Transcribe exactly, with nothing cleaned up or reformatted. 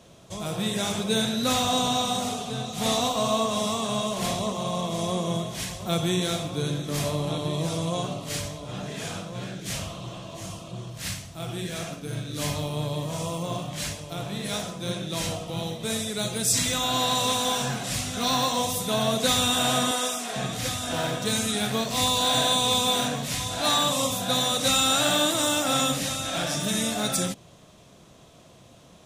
أبي عبد الله أبي عبد الله أبي عبد الله أبي عبد الله با بیرق سیاه را افتادم با گریه و آه را افتادم از هیئت